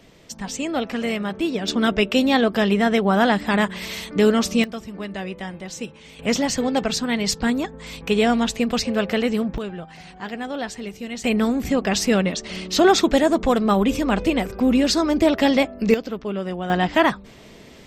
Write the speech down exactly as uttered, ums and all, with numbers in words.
Está siendo alcalde de Matillas, una pequeña localidad de Guadalajara de unos ciento cincuenta habitantes. Sí, es la segunda persona en España que lleva más tiempo siendo alcalde de un pueblo. Ha ganado las elecciones en once ocasiones, solo superado por Mauricio Martínez, curiosamente alcalde de otro pueblo de Guadalajara.